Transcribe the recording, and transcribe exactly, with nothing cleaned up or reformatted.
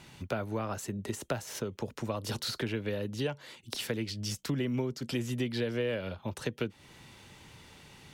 pas avoir assez d'espace pour pouvoir dire tout ce que j'avais à dire et qu'il fallait que je dise tous les mots, toutes les idées que j'avais euh, en très peu de temps.